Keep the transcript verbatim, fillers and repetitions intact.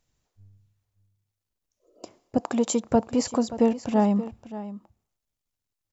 подключить подписку сберпрайм